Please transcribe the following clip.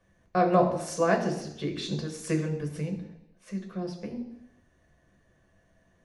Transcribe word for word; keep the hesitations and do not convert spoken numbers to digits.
"I've not the slightest objection to seven per cent, said Crosby.